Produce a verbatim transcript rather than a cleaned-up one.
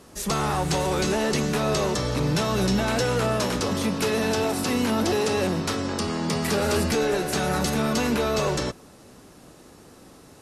Smile, boy, let it go. You know you're not alone. Don't you get lost in your head, 'cause good times come and go.